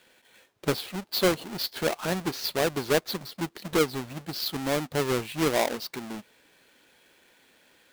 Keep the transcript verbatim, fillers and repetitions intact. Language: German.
Das Flugzeug ist für ein bis zwei Besatzungsmitglieder sowie bis zu neun Passagiere ausgelegt.